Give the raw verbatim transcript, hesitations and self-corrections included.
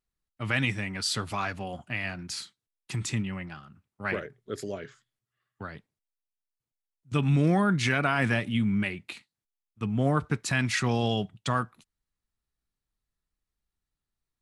of anything is survival and continuing on, right? Right. It's life. Right. The more Jedi that you make, the more potential dark